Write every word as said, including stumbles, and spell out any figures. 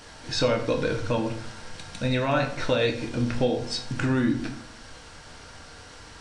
Sorry, I've got a bit of a cold. Then you right click and put group